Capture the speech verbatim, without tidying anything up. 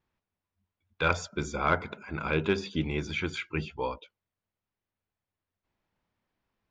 Das besagt ein altes chinesisches Sprichwort.